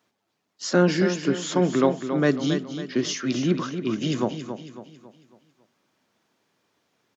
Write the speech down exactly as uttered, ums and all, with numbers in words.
Saint-Just sanglant m'a dit: Je suis libre et vivant.